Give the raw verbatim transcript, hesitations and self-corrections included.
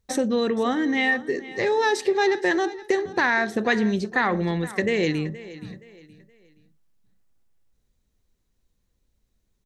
do Oruan, né? Eu acho que vale a pena tentar. Você pode me indicar alguma música dele?